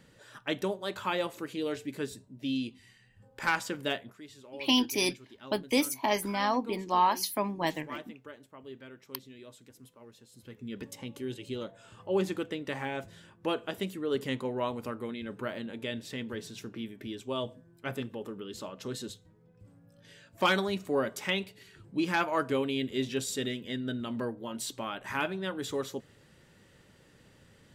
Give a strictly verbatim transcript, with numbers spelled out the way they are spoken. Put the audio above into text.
I don't like High Elf for healers because the passive that increases all Painted, of your damage with the elements but this on, has now been lost from Weathering. I think Breton's probably a better choice. You know, you also get some spell resistance, making you a bit tankier as a healer. Always a good thing to have, but I think you really can't go wrong with Argonian or Breton. Again, same braces for PvP as well. I think both are really solid choices. Finally, for a tank, we have Argonian is just sitting in the number one spot. Having that resourceful